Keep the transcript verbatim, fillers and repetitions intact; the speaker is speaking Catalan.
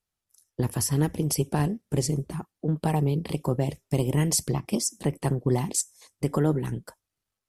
La façana principal presenta un parament recobert per grans plaques rectangulars de color blanc.